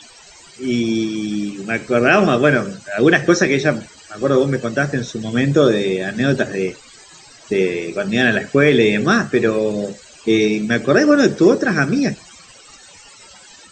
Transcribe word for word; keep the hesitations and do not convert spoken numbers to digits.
Y me acordaba, bueno, algunas cosas que ella, me acuerdo vos me contaste en su momento de anécdotas de, de cuando iban a la escuela y demás, pero eh, me acordé, bueno, de tus otras amigas.